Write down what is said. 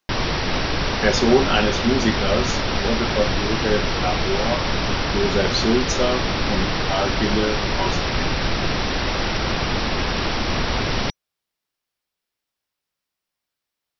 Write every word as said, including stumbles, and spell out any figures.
Der Sohn eines Musikers, wurde von Joseph Labor, Joseph Sulzer und Karl Bille ausgebildet.